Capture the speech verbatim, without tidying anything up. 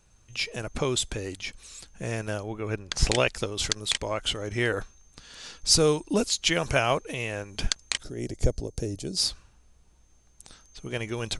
and a post page, and uh, we'll go ahead and select those from this box right here. So let's jump out and create a couple of pages. So we're going to go into